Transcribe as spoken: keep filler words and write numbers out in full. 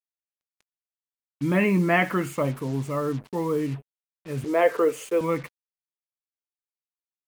Many macrocycles are employed as macrocyclic